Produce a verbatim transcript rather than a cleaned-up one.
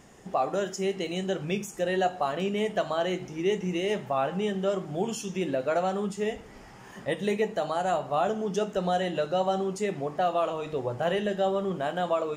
Powder છે તેની અંદર મિક્સ કરેલા પાણીને તમારે ધીરે ધીરે વાળની અંદર મૂળ સુધી લગાડવાનું છે, એટલે કે તમારા વાળ મુજબ તમારે લગાવવાનું છે. મોટા વાળ હોય તો વધારે લગાવવાનું, નાના વાળ હોય